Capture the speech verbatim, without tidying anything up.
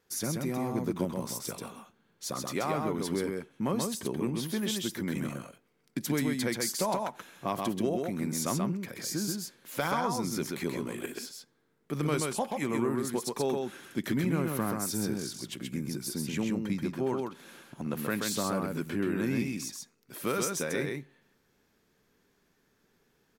Santiago de Compostela. Santiago is where most pilgrims finish the Camino. It's where you take stock after walking, in some cases, thousands of kilometres. But the most popular route is what's called the Camino Frances, which begins at Saint-Jean-Pied-de-Port on the French side of the Pyrenees. The first day